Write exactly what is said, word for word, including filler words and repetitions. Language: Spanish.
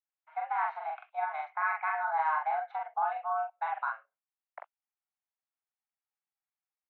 La gestión de la selección está a cargo de la Deutscher Volleyball Verband.